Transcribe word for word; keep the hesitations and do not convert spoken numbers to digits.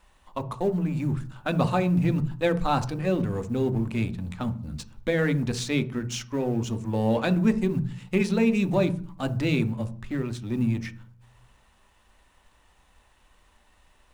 A comely youth, and behind him there passed an elder of noble gait and countenance, bearing the sacred scrolls of law, and with him his lady wife, a dame of peerless lineage,